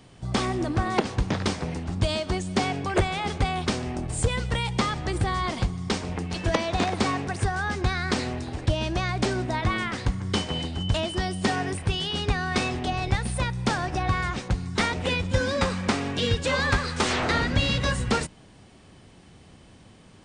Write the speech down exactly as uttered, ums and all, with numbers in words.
Anda mal, debes de ponerte siempre a pensar que tú eres la persona que me ayudará. Es nuestro destino el que nos apoyará. A que tú y yo, amigos por